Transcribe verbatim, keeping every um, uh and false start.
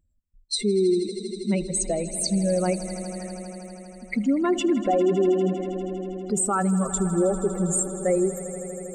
to make mistakes, you know, like, could you imagine a baby deciding not to walk because they've